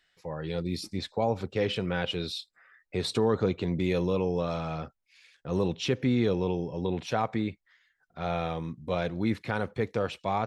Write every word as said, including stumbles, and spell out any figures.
far. You know, these these qualification matches historically can be a little uh, a little chippy, a little a little choppy. Um, but we've kind of picked our spots.